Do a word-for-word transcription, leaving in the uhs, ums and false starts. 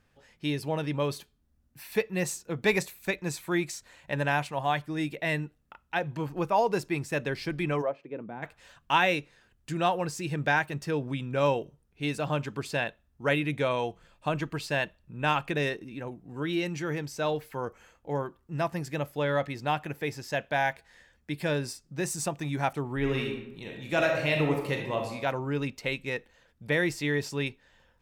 He is one of the most fitness, or biggest fitness freaks in the National Hockey League. And I, with all this being said, there should be no rush to get him back. I do not want to see him back until we know he is one hundred percent ready to go, one hundred percent not going to, you know, re-injure himself or, or nothing's going to flare up. He's not going to face a setback, because this is something you have to really, you know, you got to handle with kid gloves. You got to really take it very seriously.